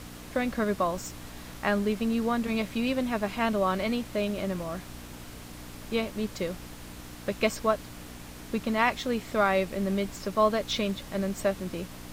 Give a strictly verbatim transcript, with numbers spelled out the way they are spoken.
throwing curveballs, and leaving you wondering if you even have a handle on anything anymore. Yeah, me too. But guess what? We can actually thrive in the midst of all that change and uncertainty.